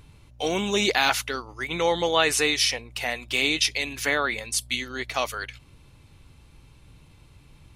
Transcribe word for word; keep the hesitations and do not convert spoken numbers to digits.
Only after renormalization can gauge invariance be recovered.